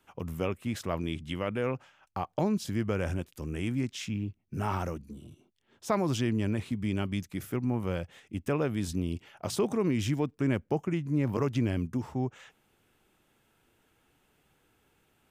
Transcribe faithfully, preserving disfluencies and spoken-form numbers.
od velkých slavných divadel a on si vybere hned to největší, národní. Samozřejmě nechybí nabídky filmové i televizní a soukromý život plyne poklidně v rodinném duchu,